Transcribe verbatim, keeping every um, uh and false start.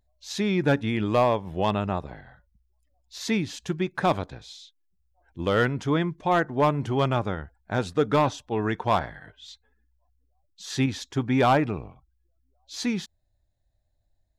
See that ye love one another. Cease to be covetous. Learn to impart one to another, as the gospel requires. Cease to be idle. Cease